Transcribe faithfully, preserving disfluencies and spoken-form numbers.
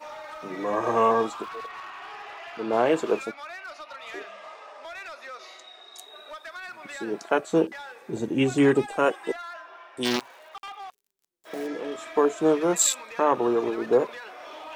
No, es que... Nice, that's it. So it cuts it. Is it easier to cut the any portion of this? Probably a little bit.